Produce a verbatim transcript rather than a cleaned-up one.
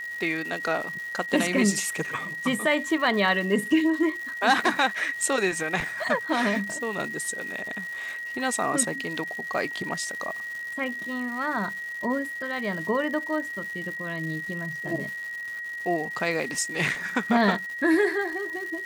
っていうなんか勝手なイメージですけど。実際千葉にあるんですけどね。そうですよね。はい、そうなんですよね。ひなさんは最近どこか行きましたか？最近はオーストラリアのゴールドコーストっていうところに行きましたね。おお、海外ですね。はい。